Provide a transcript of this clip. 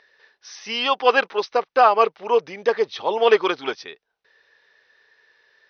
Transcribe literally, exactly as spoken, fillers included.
CEO পদের প্রস্তাবটা আমার পুরো দিনটাকে ঝলমলে করে তুলেছে।